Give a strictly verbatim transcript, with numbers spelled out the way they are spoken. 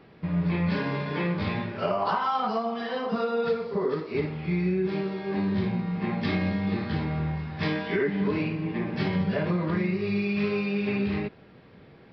I'll never forget you. Your sweet memory.